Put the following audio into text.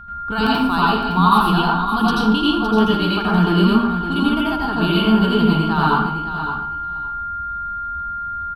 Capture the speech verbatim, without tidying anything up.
Crime fight, mafia மற்றும் king போன்ற திரைப்படங்களிலும் குறிப்பிடத்தக்க வேடங்களில் நடித்தார்.